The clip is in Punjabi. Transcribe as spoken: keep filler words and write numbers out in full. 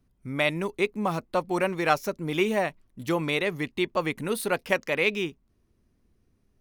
ਮੈਨੂੰ ਇੱਕ ਮਹੱਤਵਪੂਰਨ ਵਿਰਾਸਤ ਮਿਲੀ ਹੈ ਜੋ ਮੇਰੇ ਵਿੱਤੀ ਭਵਿੱਖ ਨੂੰ ਸੁਰੱਖਿਅਤ ਕਰੇਗੀ।